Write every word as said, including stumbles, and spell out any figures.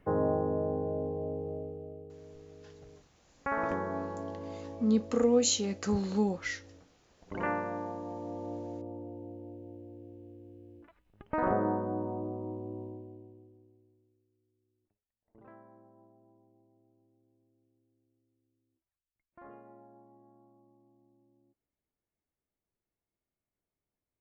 Не проще эту ложь.